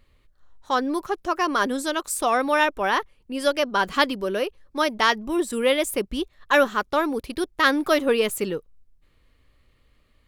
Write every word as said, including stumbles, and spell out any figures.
সন্মুখত থকা মানুহজনক চৰ মৰাৰ পৰা নিজকে বাধা দিবলৈ মই দাঁতবোৰ জোৰেৰে চেপি আৰু হাতৰ মুঠিটো টানকৈ ধৰি আছিলোঁ।